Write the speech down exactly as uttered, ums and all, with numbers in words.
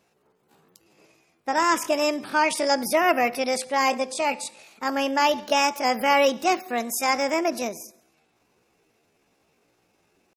But ask an impartial observer to describe the church, and we might get a very different set of images.